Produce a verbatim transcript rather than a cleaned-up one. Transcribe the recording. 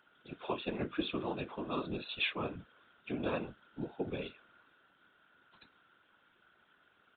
Ils proviennent le plus souvent des provinces de Sichuan, Yunnan ou Hubei.